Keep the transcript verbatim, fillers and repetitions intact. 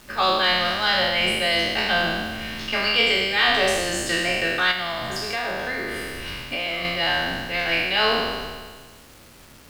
called nine one one and they said, um, can we get the new addresses to make the final, because we got approved. And uh, they're like, no,